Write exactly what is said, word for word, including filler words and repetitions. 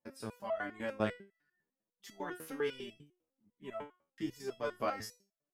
so far, and you had like two or three, you know, pieces of advice